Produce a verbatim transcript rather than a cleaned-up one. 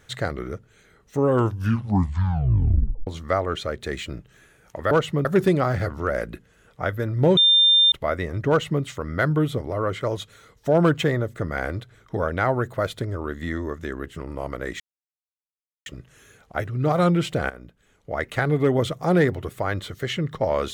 Canada for a review Valor citation of endorsement. Everything I have read, I've been most by the endorsements from members of La Rochelle's former chain of command who are now requesting a review of the original nomination. I do not understand why Canada was unable to find sufficient cause